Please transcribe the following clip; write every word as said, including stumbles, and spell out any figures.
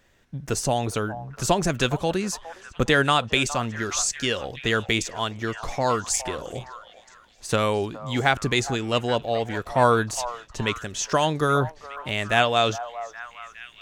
the songs are the songs have difficulties, but they are not based on your skill. They are based on your card skill. So you have to basically level up all of your cards to make them stronger, and that allows